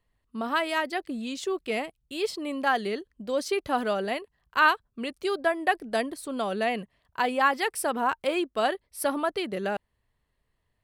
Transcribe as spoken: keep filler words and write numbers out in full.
महायाजक यीशुकेँ ईश निन्दा लेल दोषी ठहरौलनि आ मृत्युदण्डक दण्ड सुनौलनि आ याजकसभा एहि पर सहमति देलक।